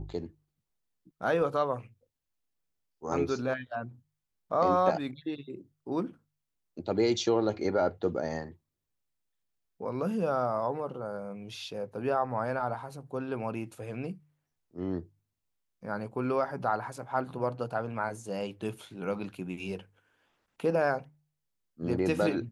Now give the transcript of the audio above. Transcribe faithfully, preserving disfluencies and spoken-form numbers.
وكده. ايوه طبعا. الحمد كويس. لله يعني. اه انت بيجي لي قول. طبيعة شغلك ايه بقى بتبقى يعني؟ والله يا عمر، آه، مش طبيعة معينة، على حسب كل مريض، فاهمني؟ امم. يعني كل واحد على حسب حالته برضه اتعامل معاه ازاي، طفل راجل كبير كده يعني. اللي بيبقى ال- بتفرق.